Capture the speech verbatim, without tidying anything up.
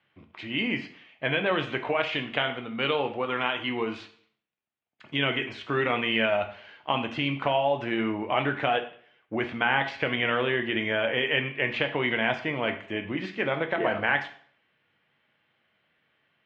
Jeez. And then there was the question kind of in the middle of whether or not he was, you know, getting screwed on the uh, on the team call to undercut with Max coming in earlier, getting a, and, and Checo even asking, like, did we just get undercut yeah. by Max